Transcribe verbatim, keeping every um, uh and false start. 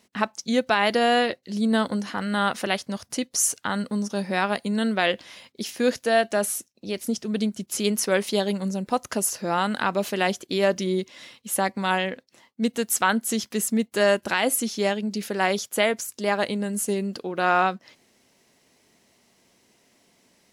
Habt ihr beide, Lina und Hanna, vielleicht noch Tipps an unsere HörerInnen? Weil ich fürchte, dass jetzt nicht unbedingt die zehn-, zwölfjährigen unseren Podcast hören, aber vielleicht eher die, ich sag mal, Mitte zwanzig bis Mitte dreißigjährigen, die vielleicht selbst LehrerInnen sind oder